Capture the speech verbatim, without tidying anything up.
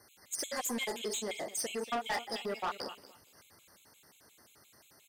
still has some medication in it, so you want that in your bottle.